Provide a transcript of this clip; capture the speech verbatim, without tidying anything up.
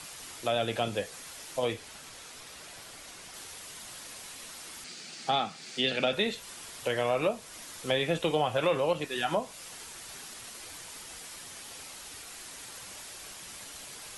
La de Alicante. Hoy. Ah, ¿y es gratis recargarlo? ¿Me dices tú cómo hacerlo luego si te llamo?